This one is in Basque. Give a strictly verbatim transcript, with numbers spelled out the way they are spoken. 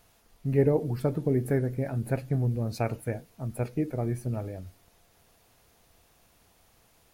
Gero gustatuko litzaidake antzerki munduan sartzea, antzerki tradizionalean.